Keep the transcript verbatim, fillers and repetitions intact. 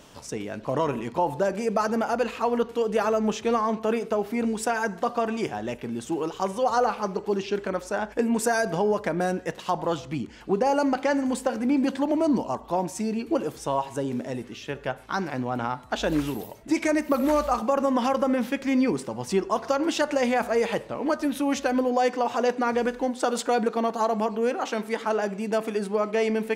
شخصيا قرار الايقاف ده جه بعد ما ابل حاولت تقضي على المشكله عن طريق توفير مساعد ذكر ليها، لكن لسوء الحظ وعلى حد قول الشركه نفسها المساعد هو كمان اتحبرش بيه، وده لما كان المستخدمين بيطلبوا منه ارقام سيري والافصاح زي ما قالت الشركه عن عنوانها عشان يزوروها. دي كانت مجموعه اخبارنا النهارده من فكري نيوز، تفاصيل اكتر مش هتلاقيها في اي حته، وما تنسوش تعملوا لايك لو حلقتنا عجبتكم، سبسكرايب لقناه عرب هاردوير عشان في حلقه جديده في الاسبوع الجاي من فكري